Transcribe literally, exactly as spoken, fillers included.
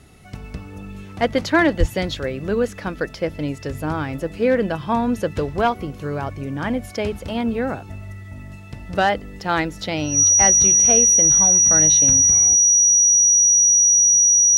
At the turn of the century, Louis Comfort Tiffany's designs appeared in the homes of the wealthy throughout the United States and Europe. But times change, as do tastes in home furnishings.